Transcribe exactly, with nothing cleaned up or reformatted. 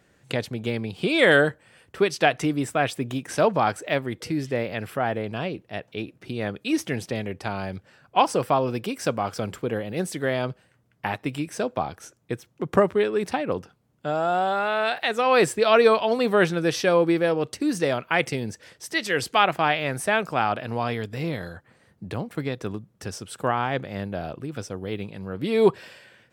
Catch me gaming here, twitch.tv slash the Geek Soapbox every Tuesday and Friday night at eight p.m. Eastern Standard Time. Also follow the Geek Soapbox on Twitter and Instagram at the Geek Soapbox. It's appropriately titled. Uh, as always, the audio-only version of this show will be available Tuesday on iTunes, Stitcher, Spotify, and SoundCloud. And while you're there, don't forget to to subscribe and uh, leave us a rating and review.